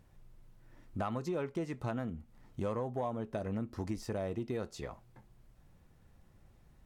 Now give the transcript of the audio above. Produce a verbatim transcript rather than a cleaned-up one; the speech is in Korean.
나머지 열 개 지파는 여로보암을 따르는 북이스라엘이 되었지요.